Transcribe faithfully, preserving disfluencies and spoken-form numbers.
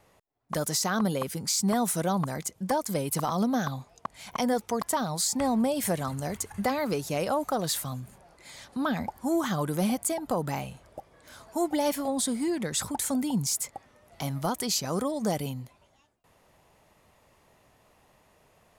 Dat de samenleving snel verandert, dat weten we allemaal. En dat Portaal snel mee verandert, daar weet jij ook alles van. Maar hoe houden we het tempo bij? Hoe blijven we onze huurders goed van dienst? En wat is jouw rol daarin?